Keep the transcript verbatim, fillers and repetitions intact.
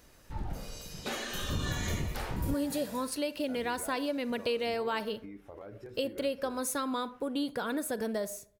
मुंहिंजे हौसले खे निरासाईअ में मटे रहियो आहे। एतिरे कम सां मां पुॼी कान सघंदसि।